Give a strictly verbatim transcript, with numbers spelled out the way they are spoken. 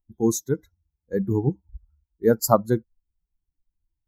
Posted এইটো হ'ব। ইয়াত ছাবজেক্ট